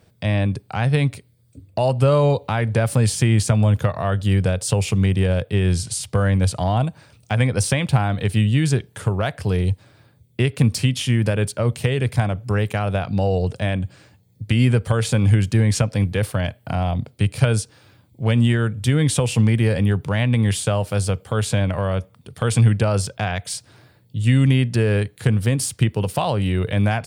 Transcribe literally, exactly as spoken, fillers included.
And I think, although I definitely see someone could argue that social media is spurring this on, I think at the same time, if you use it correctly, it can teach you that it's okay to kind of break out of that mold and be the person who's doing something different. Um, because when you're doing social media and you're branding yourself as a person or a person who does X, you need to convince people to follow you. And that